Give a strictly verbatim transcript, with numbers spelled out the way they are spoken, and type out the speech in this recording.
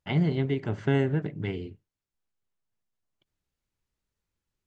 Nãy thì em đi cà phê với bạn bè.